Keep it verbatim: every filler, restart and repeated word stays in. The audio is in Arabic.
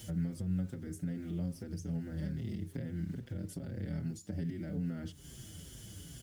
أما ظنك باثنين الله ثالثهما، يعني فاهم، يعني مستحيل يلاقونا عشان